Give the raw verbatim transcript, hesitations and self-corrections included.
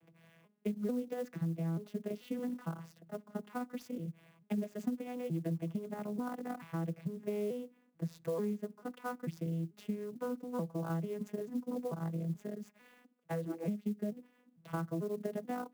It really does come down to the human cost of kleptocracy. And this is something I know you've been thinking about a lot, about how to convey the stories of kleptocracy to both local audiences and global audiences. I was wondering if you could talk a little bit about